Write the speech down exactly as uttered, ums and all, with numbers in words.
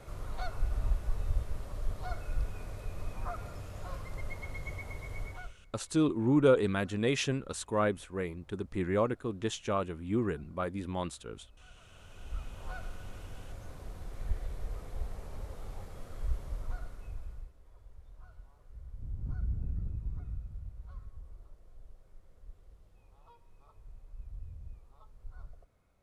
A still ruder imagination ascribes rain to the periodical discharge of urine by these monsters.